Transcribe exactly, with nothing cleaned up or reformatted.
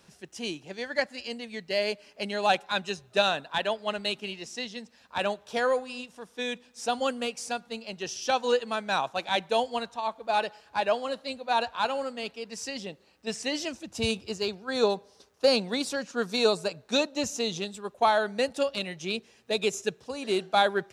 fatigue. Have you ever got to the end of your day and you're like, I'm just done. I don't want to make any decisions. I don't care what we eat for food. Someone makes something and just shovel it in my mouth. Like, I don't want to talk about it. I don't want to think about it. I don't want to make a decision. Decision fatigue is a real thing. Research reveals that good decisions require mental energy that gets depleted by repeated